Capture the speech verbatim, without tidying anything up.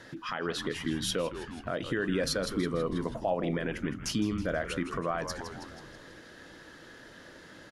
high-risk issues. So uh, here at E S S, we have a we have a quality management team that actually provides